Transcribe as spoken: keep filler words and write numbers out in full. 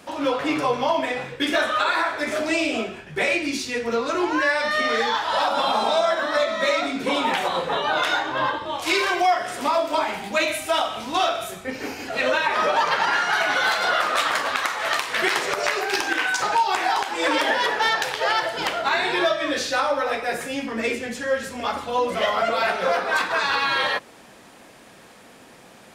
No Pico moment because I have to clean baby shit with a little napkin of a hard-wrecked baby penis. Even worse, my wife wakes up, looks, and laughs. Bitch, you used to this. Come on, help me here. I ended up in the shower like that scene from Ace Ventura, just with my clothes on. Like,